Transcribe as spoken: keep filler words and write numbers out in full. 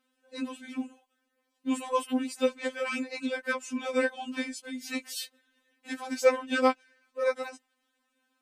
En dos mil uno, los nuevos turistas viajarán en la cápsula Dragon de SpaceX, que fue desarrollada para trans